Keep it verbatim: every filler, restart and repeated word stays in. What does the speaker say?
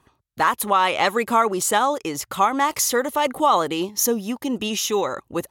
That's why every car we sell is CarMax certified quality, so you can be sure with